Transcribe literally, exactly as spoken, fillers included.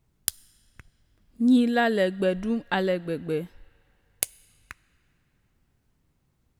Nyi la le gbe ɖum ale gbegbe.